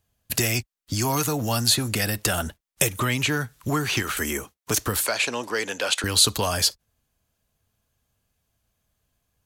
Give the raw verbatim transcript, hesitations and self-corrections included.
Day, you're the ones who get it done. At Grainger, we're here for you with professional-grade industrial supplies.